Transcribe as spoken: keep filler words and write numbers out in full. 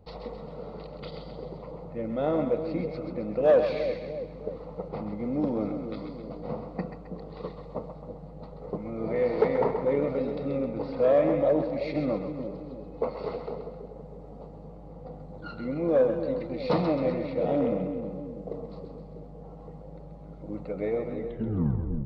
Der Mann bezieht sich den Dresch in die Gemuren. Wer will tun, befreien, aufgeschinnen. Die Gemuren zieht geschinnen, wenn ich ein. Gute Rehre.